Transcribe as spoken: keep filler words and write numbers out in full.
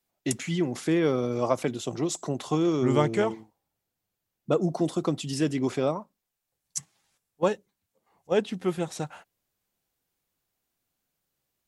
Et puis, on fait euh, Rafael dos Anjos contre... Euh, le vainqueur bah, ou contre, comme tu disais, Diego Ferreira. Ouais, ouais, tu peux faire ça.